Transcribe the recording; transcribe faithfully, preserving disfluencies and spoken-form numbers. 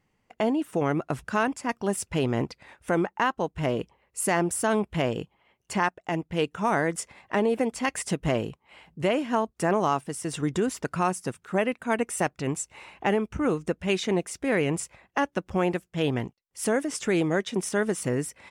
Any form of contactless payment from Apple Pay, Samsung Pay, Tap and Pay cards, and even Text to Pay. They help dental offices reduce the cost of credit card acceptance and improve the patient experience at the point of payment. ServiceTree Merchant Services